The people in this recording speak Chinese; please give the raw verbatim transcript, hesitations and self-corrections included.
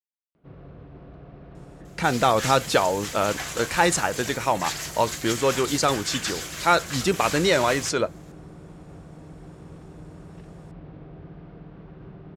看到他缴呃呃开采的这个号码哦，比如说就一三五七九，他已经把它念完一次了。